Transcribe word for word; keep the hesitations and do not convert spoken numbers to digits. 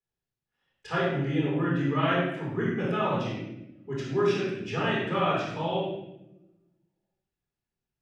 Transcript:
Titan being a word derived from Greek mythology, which worshipped giant gods called